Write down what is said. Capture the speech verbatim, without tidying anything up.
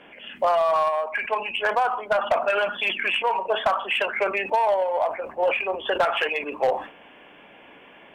თვითონ იწება წინა საპრევენციისთვის, რომ უკვე სახლის შემცველი იყო, ამ შემთხვევაში რომ ისე დარჩენილიყო.